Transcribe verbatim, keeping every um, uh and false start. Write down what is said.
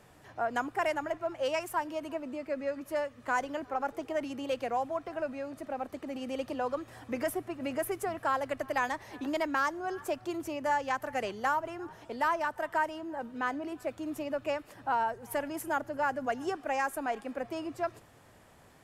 നമുക്കറിയാം നമ്മളിപ്പം A I സാങ്കേതിക വിദ്യയൊക്കെ ഉപയോഗിച്ച് കാര്യങ്ങൾ പ്രവർത്തിക്കുന്ന രീതിയിലേക്ക് റോബോട്ടുകൾ ഉപയോഗിച്ച് പ്രവർത്തിക്കുന്ന രീതിയിലേക്ക് ലോകം വികസിപ്പി വികസിച്ച ഒരു കാലഘട്ടത്തിലാണ് ഇങ്ങനെ മാനുവൽ ചെക്ക് ഇൻ ചെയ്ത യാത്രക്കാരെ എല്ലാവരെയും എല്ലാ യാത്രക്കാരെയും മാനുവലി ചെക്ക് ഇൻ ചെയ്തൊക്കെ സർവീസ് നടത്തുക അത് വലിയ പ്രയാസമായിരിക്കും. പ്രത്യേകിച്ച്